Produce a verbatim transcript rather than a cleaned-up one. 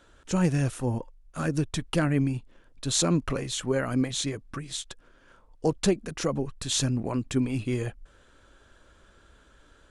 Try therefore either to carry me to some place where I may see a priest, or take the trouble to send one to me here."